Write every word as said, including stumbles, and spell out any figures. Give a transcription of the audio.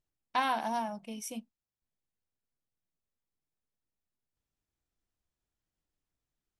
Ah, ah, ok, sí.